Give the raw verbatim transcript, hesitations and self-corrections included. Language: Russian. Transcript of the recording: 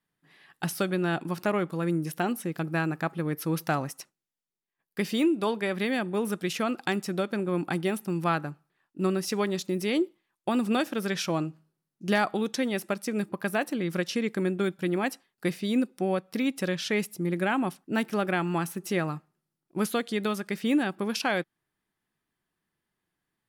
Особенно во второй половине дистанции, когда накапливается усталость. Кофеин долгое время был запрещен антидопинговым агентством ВАДА, но на сегодняшний день он вновь разрешен. Для улучшения спортивных показателей врачи рекомендуют принимать кофеин по три-шесть миллиграммов на килограмм массы тела. Высокие дозы кофеина повышают